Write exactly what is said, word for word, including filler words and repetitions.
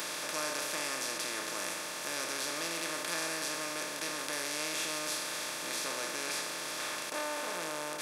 apply the fans into your plane. Uh, there's a many different patterns, different, different variations, and stuff like this.